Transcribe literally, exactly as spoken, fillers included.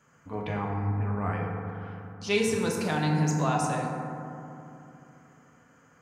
go down in a riot. Jason was counting his blase.